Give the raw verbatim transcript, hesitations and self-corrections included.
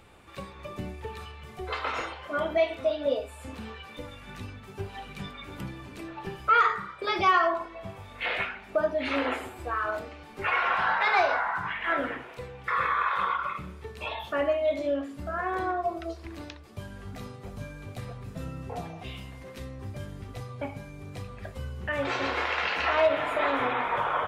Vamos ver o que tem nesse. Ah, que legal! Quanto de sal. Peraí. Ah, não. Farinha de dinossauro. Ai, ai, ai.